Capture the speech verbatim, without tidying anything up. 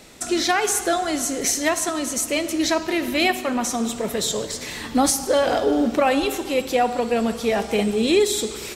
que já estão, já são existentes e já prevê a formação dos professores. Nós, uh, o ProInfo, que, que é o programa que atende isso,